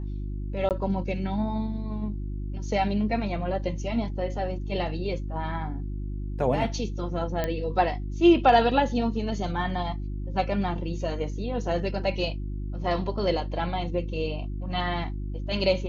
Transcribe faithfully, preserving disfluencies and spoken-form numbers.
pero como que no, no sé, a mí nunca me llamó la atención y hasta esa vez que la vi está, Está está buena. chistosa, o sea, digo, para, sí, para verla así un fin de semana, te sacan unas risas y así, o sea, haz de cuenta que, o sea, un poco de la trama es de que una está en Grecia